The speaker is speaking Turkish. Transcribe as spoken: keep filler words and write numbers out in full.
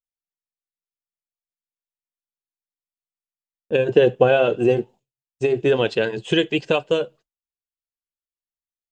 Evet evet bayağı zevk, zevkli maç yani. Sürekli iki tarafta